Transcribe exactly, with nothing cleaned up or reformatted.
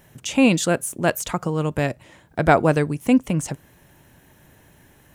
changed, let's let's talk a little bit about whether we think things have